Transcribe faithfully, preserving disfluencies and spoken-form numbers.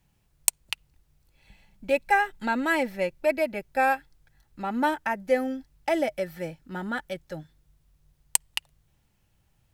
Ɖeka mama eve kpeɖe ɖeka mama ade ŋu ele eve mama etɔ̃.